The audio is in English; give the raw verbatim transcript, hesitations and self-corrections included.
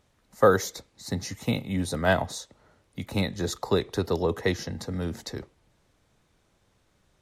First, since you can't use a mouse, you can't just click to the location to move to.